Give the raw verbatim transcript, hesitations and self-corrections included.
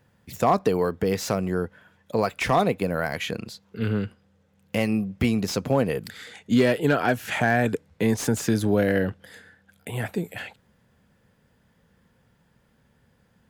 you thought they were based on your electronic interactions mm-hmm. and being disappointed. Yeah, you know, I've had instances where, yeah, I think